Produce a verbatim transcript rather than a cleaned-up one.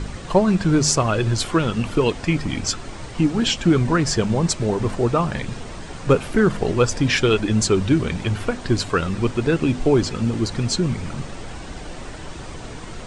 Calling to his side his friend Philoctetes, he wished to embrace him once more before dying, but fearful lest he should, in so doing, infect his friend with the deadly poison that was consuming him.